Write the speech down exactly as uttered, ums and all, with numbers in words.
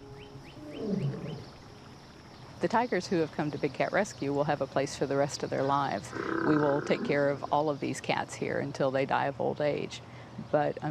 The tigers who have come to Big Cat Rescue will have a place for the rest of their lives. We will take care of all of these cats here until they die of old age. But